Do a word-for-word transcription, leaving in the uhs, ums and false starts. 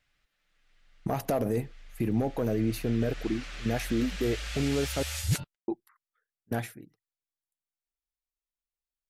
Más tarde, firmó con la división Mercury Nashville de Universal Group, Nashville.